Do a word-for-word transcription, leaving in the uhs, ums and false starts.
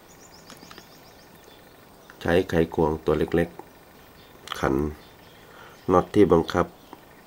ใช้ไขควงตัวเล็กๆขันน็อตที่บังคับ